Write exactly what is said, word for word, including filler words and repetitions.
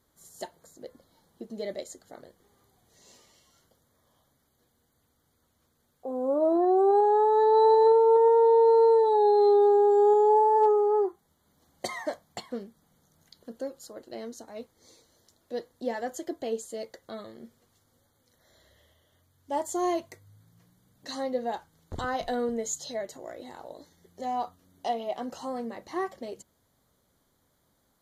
sucks, but you can get a basic from it. My throat's sore today, I'm sorry. But yeah, that's like a basic. Um, that's like kind of a I own this territory howl. Now, okay, I'm calling my pack mates.